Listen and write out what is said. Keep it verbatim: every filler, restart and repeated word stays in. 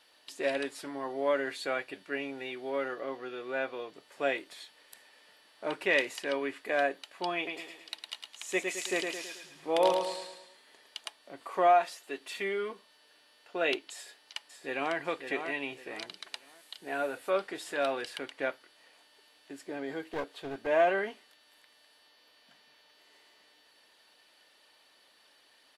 Just added some more water so I could bring the water over the level of the plates. Okay, so we've got zero point six six volts across the two plates that aren't hooked to anything. Now the focus cell is hooked up, it's going to be hooked up to the battery.